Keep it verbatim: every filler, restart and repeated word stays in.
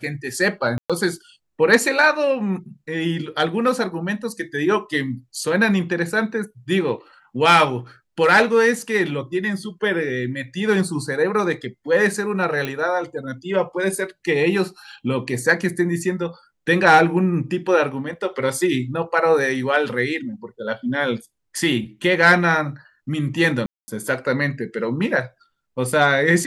gente sepa. Entonces, por ese lado, eh, y algunos argumentos que te digo que suenan interesantes, digo, wow, por algo es que lo tienen súper eh, metido en su cerebro de que puede ser una realidad alternativa, puede ser que ellos, lo que sea que estén diciendo, tenga algún tipo de argumento, pero sí, no paro de igual reírme, porque al final, sí, ¿qué ganan mintiendo? Exactamente, pero mira, o sea, es